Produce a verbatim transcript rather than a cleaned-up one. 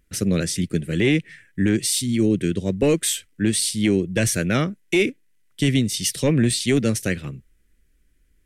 Ça dans la Silicon Valley, le C E O de Dropbox, le C E O d'Asana et Kevin Systrom, le C E O d'Instagram.